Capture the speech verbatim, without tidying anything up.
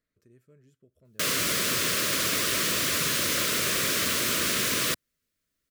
téléphone juste pour prendre des...